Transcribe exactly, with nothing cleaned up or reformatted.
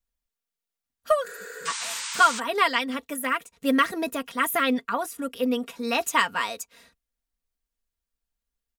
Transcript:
Huch. Frau Weinerlein hat gesagt, wir machen mit der Klasse einen Ausflug in den Kletterwald.